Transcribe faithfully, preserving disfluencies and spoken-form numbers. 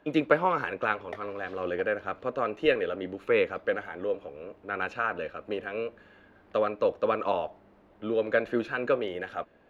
จริงๆไปห้องอาหารกลางของทางโรงแรมเราเลยก็ได้นะครับเพราะตอนเที่ยงเนี่ยเรามีบุฟเฟ่ครับเป็นอาหารรวมของนานาชาติเลยครับมีทั้งตะวันตกตะวันออกรวมกันฟิวชั่นก็มีนะครับ